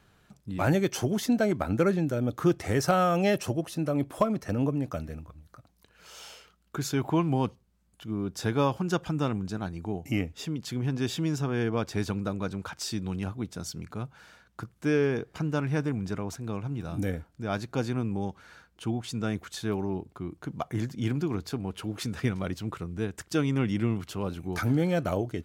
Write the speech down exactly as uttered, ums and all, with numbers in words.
예. 만약에 조국 신당이 만들어진다면 그 대상에 조국 신당이 포함이 되는 겁니까 안 되는 겁니까? 글쎄요. 그건 뭐 그 제가 혼자 판단할 문제는 아니고 예. 시민, 지금 현재 시민사회와 제 정당과 좀 같이 논의하고 있지 않습니까? 그때 판단을 해야 될 문제라고 생각을 합니다. 네. 근데 아직까지는 뭐 조국 신당이 구체적으로 그, 그 이름도 그렇죠. 뭐 조국 신당이라는 말이 좀 그런데 특정인을 이름을 붙여가지고 당명에 나오겠죠.